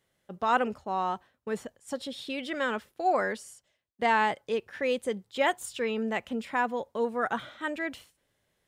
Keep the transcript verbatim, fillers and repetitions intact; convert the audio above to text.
a bottom claw with such a huge amount of force that it creates a jet stream that can travel over one hundred